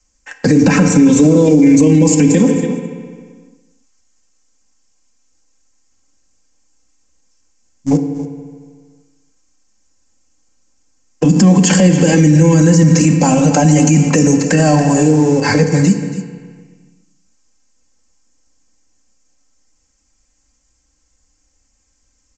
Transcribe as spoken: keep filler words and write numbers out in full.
هتتحد في الوزاره ونظام مصري كده؟ طب انت ما كنتش خايف بقى من ان هو لازم تجيب بعربيات عاليه جدا وبتاع وحاجات من دي؟